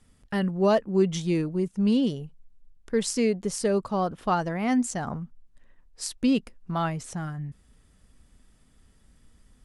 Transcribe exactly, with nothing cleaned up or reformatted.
"And what would you with me?" pursued the so-called Father Anselm. "Speak, my son."